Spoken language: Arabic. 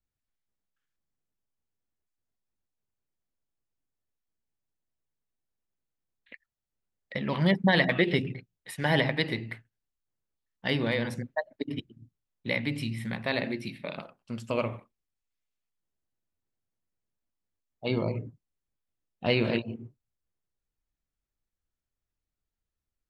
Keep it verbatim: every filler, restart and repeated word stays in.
الاغنيه اسمها لعبتك، اسمها لعبتك. ايوه ايوه، انا سمعتها لعبتي. لعبتي سمعتها لعبتي، فكنت مستغرب. ايوه ايوه. ايوه ايوه.